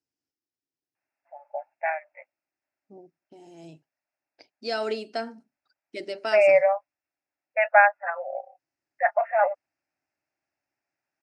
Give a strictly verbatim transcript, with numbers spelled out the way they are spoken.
son constantes. Ok. ¿Y ahorita qué te pasa? Pero, ¿qué pasa? O, o sea,